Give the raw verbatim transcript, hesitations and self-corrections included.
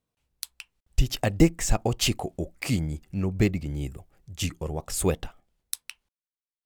Tich adek saa ochiko okinyi nobed gi nyidho. Ji orwak sweta.